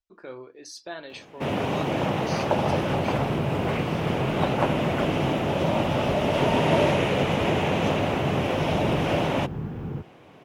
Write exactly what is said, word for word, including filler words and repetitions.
Truco is Spanish for blockhouse